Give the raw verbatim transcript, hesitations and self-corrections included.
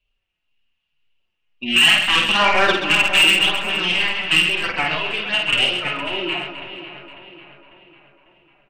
मैं सोच रहा हूँ और मैं पहले मैं नहीं कर पा रहा हूँ कि मैं पढ़ाई कर रहा हूँ।